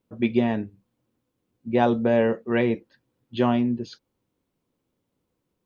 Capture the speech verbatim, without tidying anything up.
began, Galbraith joined the school.